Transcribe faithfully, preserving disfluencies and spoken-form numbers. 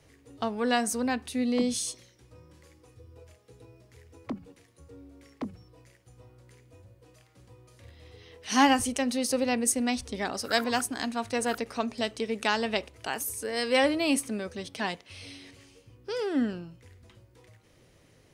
Obwohl er so natürlich... Ha, das sieht natürlich so wieder ein bisschen mächtiger aus. Oder wir lassen einfach auf der Seite komplett die Regale weg. Das äh, wäre die nächste Möglichkeit. Hm.